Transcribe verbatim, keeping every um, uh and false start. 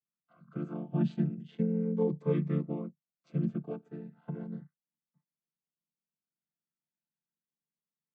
그래서 훨씬 힘도 덜 들고 재밌을 것 같아 하면은.